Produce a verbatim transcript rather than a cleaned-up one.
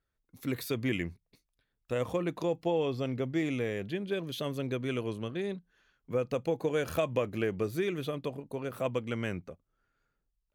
פלקסביליים. אתה יכול לקרוא פה זנגביל לג'ינג'ר, ושם זנגביל לרוזמרין, ואתה פה קורא חבג לבזיל, ושם אתה קורא חבג למנטה.